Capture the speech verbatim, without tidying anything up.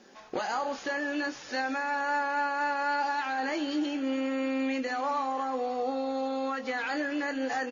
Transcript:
وَأَرْسَلْنَا السَّمَاءَ عَلَيْهِم مِّدْرَارًا وَجَعَلْنَا الْأَنْهَارَ